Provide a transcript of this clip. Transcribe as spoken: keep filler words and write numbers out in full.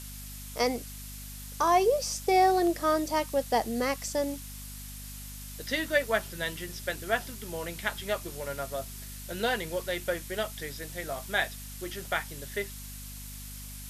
And are you still in contact with that Maxon? The two Great Western engines spent the rest of the morning catching up with one another and learning what they'd both been up to since they last met, which was back in the fifties.